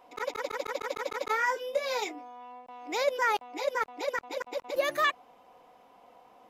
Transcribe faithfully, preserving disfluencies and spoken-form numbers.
Yandın. Neden? Neden? Neden? Yakar.